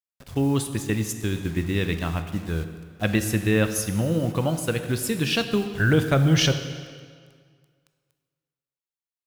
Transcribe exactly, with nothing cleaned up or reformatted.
trop spécialiste de B D avec un rapide abécédaire. Simon, on commence avec le C de château. Le fameux château.